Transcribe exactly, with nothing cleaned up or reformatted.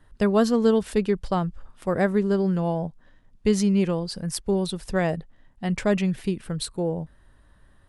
There was a little figure plump for every little knoll, busy needles and spools of thread, and trudging feet from school.